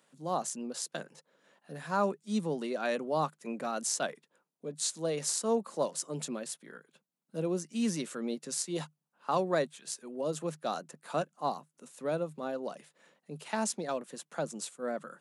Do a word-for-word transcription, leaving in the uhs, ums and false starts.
lost and misspent, and how evilly I had walked in God's sight, which lay so close unto my spirit, that it was easy for me to see how righteous it was with God to cut off the thread of my life and cast me out of his presence forever.